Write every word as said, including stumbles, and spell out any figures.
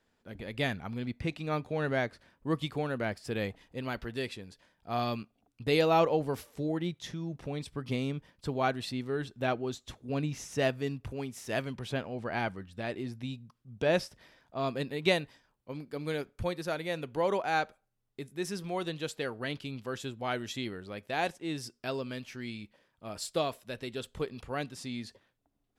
Again, I'm going to be picking on cornerbacks, rookie cornerbacks today in my predictions. Um, they allowed over forty-two points per game to wide receivers. That was twenty-seven point seven percent over average. That is the best. Um, and again, I'm, I'm going to point this out again. The Broto app, it, this is more than just their ranking versus wide receivers. Like, that is elementary uh, stuff that they just put in parentheses